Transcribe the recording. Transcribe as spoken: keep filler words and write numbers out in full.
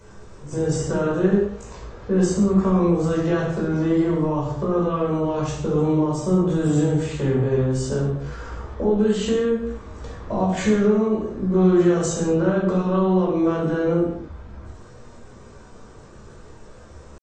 Testləri Respublikamıza gətirildiyi vaxtda rayonlaşdırılmasına düzgün fikir verilsin. Odur ki, Abşeron bölgəsində Qarabağ mədəni